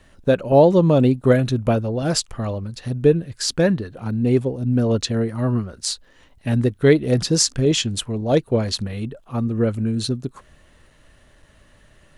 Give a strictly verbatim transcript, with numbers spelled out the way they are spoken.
that all the money granted by the last Parliament had been expended on naval and military armaments, and that great anticipations were likewise made on the revenues of the crown.